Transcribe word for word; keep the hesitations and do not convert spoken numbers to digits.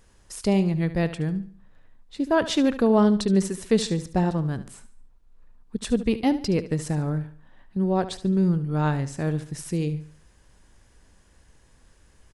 Staying in her bedroom, she thought she would go on to Missus Fisher's battlements, which would be empty at this hour, and watch the moon rise out of the sea.